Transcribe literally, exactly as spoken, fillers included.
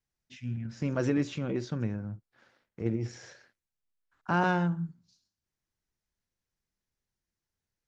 Tinha, sim, mas eles tinham isso mesmo. Eles. Ah,